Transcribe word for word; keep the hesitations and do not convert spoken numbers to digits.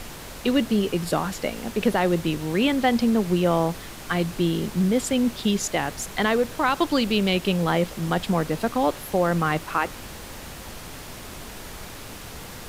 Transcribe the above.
it would be exhausting because I would be reinventing the wheel, I'd be missing key steps, and I would probably be making life much more difficult for my podcast.